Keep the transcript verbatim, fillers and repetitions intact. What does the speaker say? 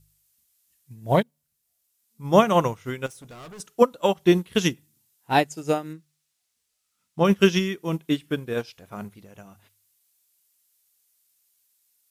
Moin. Moin Onno, schön, dass du da bist und auch den Krischi. Hi zusammen. Moin Krischi und ich bin der Stefan wieder da.